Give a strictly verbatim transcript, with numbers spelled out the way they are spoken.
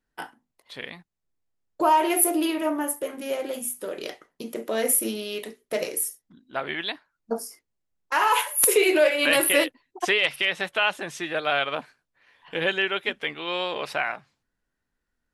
Ah, Sí. ¿cuál es el libro más vendido de la historia? Y te puedo decir tres. ¿La Biblia? Dos. Ah, sí, lo Es que, adivinaste. sí, es que esa estaba sencilla, la verdad. Es el libro que tengo, o sea.